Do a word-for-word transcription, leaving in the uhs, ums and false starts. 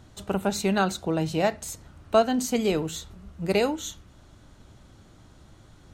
Els professionals col·legiats poden ser lleus, greus